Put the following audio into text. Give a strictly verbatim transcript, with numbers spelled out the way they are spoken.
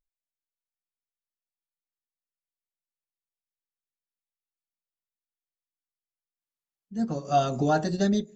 দেখো, আহ, গোয়াতে যদি আমি